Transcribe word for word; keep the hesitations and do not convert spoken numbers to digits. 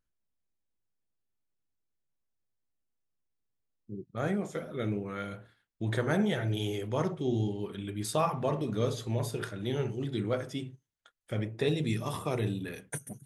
ايوه فعلا و... وكمان يعني برضو اللي بيصعب برضو الجواز في مصر، خلينا نقول دلوقتي، فبالتالي بيأخر